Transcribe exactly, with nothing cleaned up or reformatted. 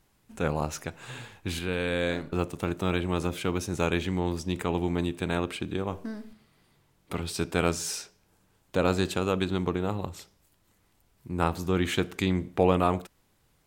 To je láska. Že za totalitného režimu a za všeobecne za režimom vznikalo v umení tie najlepšie diela. Hmm. Proste teraz, teraz je čas, aby sme boli nahlas. Navzdory všetkým polenám.